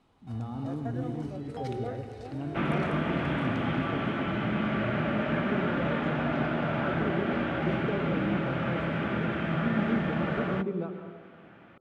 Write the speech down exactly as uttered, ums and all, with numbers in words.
ಬಂದಿಲ್ಲ.